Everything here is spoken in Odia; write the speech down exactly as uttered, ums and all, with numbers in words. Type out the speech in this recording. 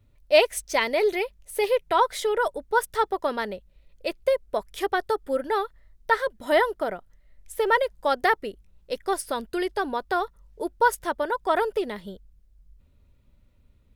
ଏକ୍ସ ଚ୍ୟାନେଲ୍‌ରେ ସେହି ଟକ୍ ଶୋର ଉପସ୍ଥାପକମାନେ ଏତେ ପକ୍ଷପାତପୂର୍ଣ୍ଣ, ତାହା ଭୟଙ୍କର। ସେମାନେ କଦାପି ଏକ ସନ୍ତୁଳିତ ମତ ଉପସ୍ଥାପନ କରନ୍ତି ନାହିଁ।